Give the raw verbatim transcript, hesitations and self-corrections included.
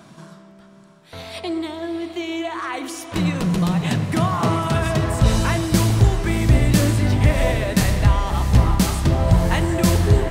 And now that I've spilled my guts, I know who baby doesn't care.